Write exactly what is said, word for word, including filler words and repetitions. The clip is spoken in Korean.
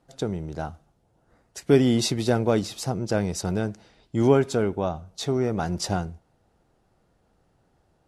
특점입니다. 특별히 이십이 장과 이십삼 장에서는 유월절과 최후의 만찬,